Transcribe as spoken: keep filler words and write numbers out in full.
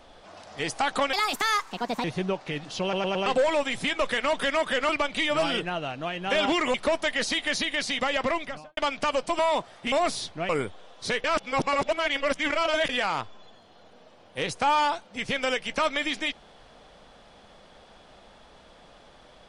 Está con... Está... Está diciendo que solo la, la, la... Bolo diciendo que no, que no, que no, el banquillo no del... hay nada, no hay nada. Del Burgos. Cote que sí, que sí, que sí. Vaya bronca, no. Se ha levantado todo. Y dos. No hay... Se queda, no va a poner ni por librada de ella. Está diciéndole, quitadme Disney.